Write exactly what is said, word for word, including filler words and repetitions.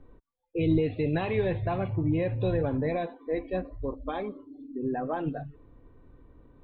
El escenario estaba cubierto de banderas hechas por fans de la banda.